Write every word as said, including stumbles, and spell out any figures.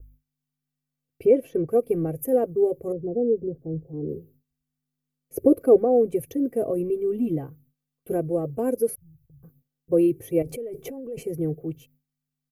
Pierwszym krokiem Marcela było porozmawianie z mieszkańcami. Spotkał małą dziewczynkę o imieniu Lila, która była bardzo smutna, bo jej przyjaciele ciągle się z nią kłócili.